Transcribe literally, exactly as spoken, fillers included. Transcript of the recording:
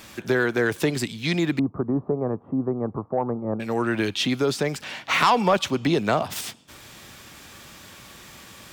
There, there are things that you need to be producing and achieving and performing in in order to achieve those things. How much would be enough?